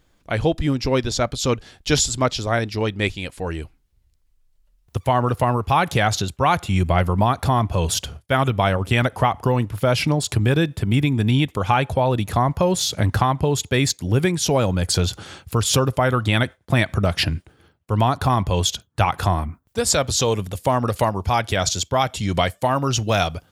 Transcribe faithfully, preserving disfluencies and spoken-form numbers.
I hope you enjoyed this episode just as much as I enjoyed making it for you. The Farmer to Farmer podcast is brought to you by Vermont Compost, founded by organic crop growing professionals committed to meeting the need for high quality composts and compost-based living soil mixes for certified organic plant production. vermont compost dot com. This episode of the Farmer to Farmer podcast is brought to you by Farmers Web,